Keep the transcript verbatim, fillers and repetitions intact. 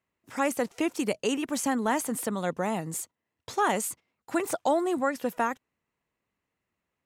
Priced at fifty to eighty percent less than similar brands. Plus, Quince only works with factories